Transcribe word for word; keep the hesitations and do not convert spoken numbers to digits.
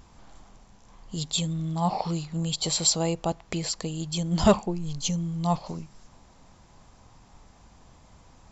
иди нахуй вместе со своей подпиской иди нахуй иди нахуй